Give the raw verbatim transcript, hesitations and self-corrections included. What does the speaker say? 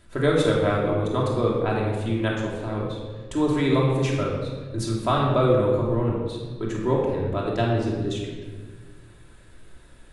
For doing so, however, was not above adding a few natural flowers, two or three long fish bones, and some fine bone or copper ornaments, which were brought to him by the dandies of the district.